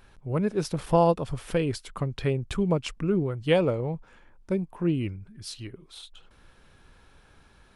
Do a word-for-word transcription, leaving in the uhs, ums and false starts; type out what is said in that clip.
When it is the fault of a face to contain too much blue and yellow, then green is used.